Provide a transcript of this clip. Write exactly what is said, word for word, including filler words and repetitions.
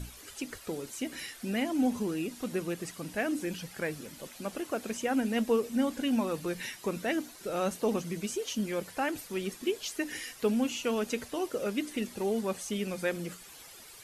в тіктоці не могли подивитись контент з інших країн. Тобто, наприклад, росіяни не, бо, не отримали би контент з того ж бі бі сі чи Нью-Йорк Таймс в своїй стрічці, тому що TikTok відфільтровував всі іноземні